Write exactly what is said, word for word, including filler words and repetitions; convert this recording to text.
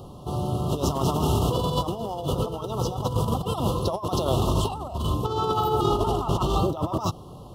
Iya sama-sama. Kamu mau ketemuannya sama siapa? Cowok apa cewek? Cewek. Enggak apa-apa.